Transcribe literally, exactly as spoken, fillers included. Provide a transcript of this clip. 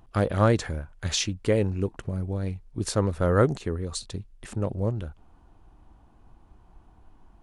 I eyed her as she again looked my way, with some of her own curiosity, if not wonder.